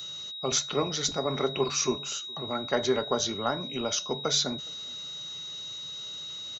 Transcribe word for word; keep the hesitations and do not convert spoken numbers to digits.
Els troncs estaven retorçuts, el brancatge era quasi blanc i les copes s'encaixaven.